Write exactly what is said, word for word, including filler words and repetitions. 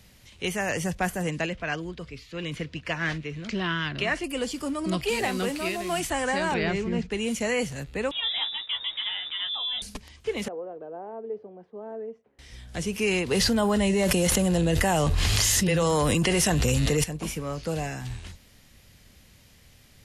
Esa, esas pastas dentales para adultos que suelen ser picantes, ¿no? Claro. Que hace que los chicos no, no, no quieran, no, pues, no, no, no es agradable una experiencia de esas, pero tienen sabor agradable, son más suaves. Así que es una buena idea que ya estén en el mercado. Sí. Pero interesante, interesantísimo, doctora.